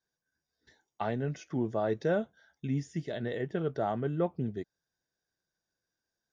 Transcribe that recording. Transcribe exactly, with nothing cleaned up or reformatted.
Einen Stuhl weiter ließ sich eine ältere Dame Locken wickeln.